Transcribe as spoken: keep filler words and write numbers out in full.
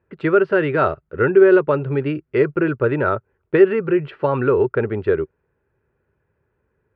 చివరిసారిగా రెండు వేల పంతొమ్మిది ఏప్రిల్ పదిన పెర్రీ బ్రిడ్జ్ ఫామ్లో కనిపించారు.